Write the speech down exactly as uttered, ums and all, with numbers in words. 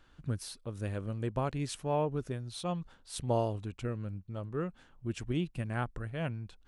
movements of the heavenly bodies fall within some small determined number which we can apprehend.